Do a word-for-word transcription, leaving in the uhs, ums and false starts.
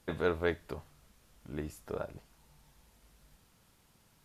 Perfecto. Listo, dale.